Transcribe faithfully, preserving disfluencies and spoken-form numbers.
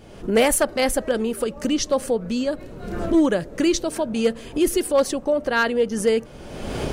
Nessa peça, para mim, foi cristofobia pura, cristofobia. E se fosse o contrário, eu ia dizer